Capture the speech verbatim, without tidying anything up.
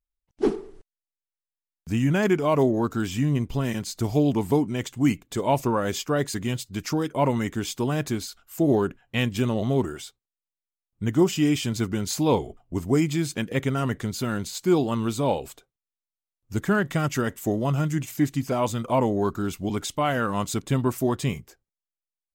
The United Auto Workers Union plans to hold a vote next week to authorize strikes against Detroit automakers Stellantis, Ford, and General Motors. Negotiations have been slow, with wages and economic concerns still unresolved. The current contract for one hundred fifty thousand auto workers will expire on September fourteenth.